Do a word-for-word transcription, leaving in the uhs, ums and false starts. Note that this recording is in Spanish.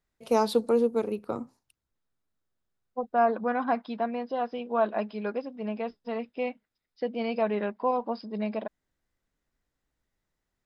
Queda súper, súper rico. Total, bueno, aquí también se hace igual. Aquí lo que se tiene que hacer es que se tiene que abrir el coco, se tiene que